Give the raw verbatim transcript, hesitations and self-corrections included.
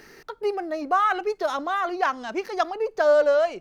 ก็นี่มันในบ้านแล้วพี่เจออาม่าหรือยังอ่ะพี่ก็ยังไม่ได้เจอเลย